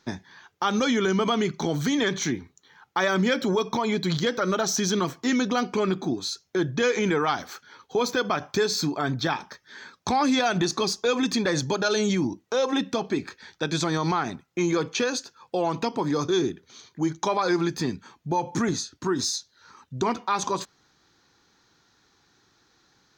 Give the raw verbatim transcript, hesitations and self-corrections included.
I know you remember me conveniently. I am here to welcome you to yet another season of Immigrant Chronicles, A Day in the Life, hosted by Tesu and Jack. Come here and discuss everything that is bothering you, every topic that is on your mind, in your chest or on top of your head. We cover everything. But please, please, don't ask us